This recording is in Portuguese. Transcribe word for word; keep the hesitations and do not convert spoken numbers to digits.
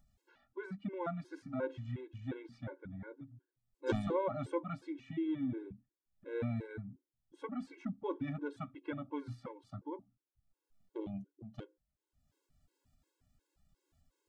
Coisa que não há necessidade de, de gerenciar, tá ligado? É só, é só pra sentir... É, só pra sentir o poder dessa pequena posição, sacou? Então,